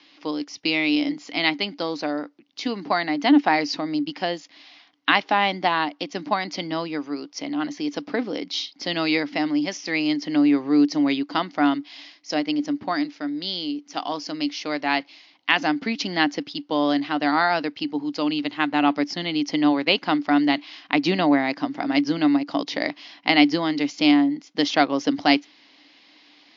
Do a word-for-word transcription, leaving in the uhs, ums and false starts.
full experience. And I think those are two important identifiers for me, because I find that it's important to know your roots. And honestly, it's a privilege to know your family history and to know your roots and where you come from. So I think it's important for me to also make sure that as I'm preaching that to people, and how there are other people who don't even have that opportunity to know where they come from, that I do know where I come from. I do know my culture, and I do understand the struggles and plights.